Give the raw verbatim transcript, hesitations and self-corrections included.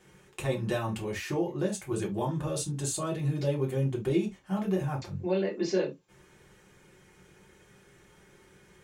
came down to a short list? Was it one person deciding who they were going to be? How did it happen? Well, it was a